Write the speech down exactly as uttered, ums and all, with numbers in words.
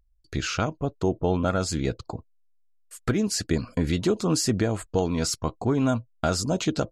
спеша потопал на разведку. В принципе, ведет он себя вполне спокойно, а значит,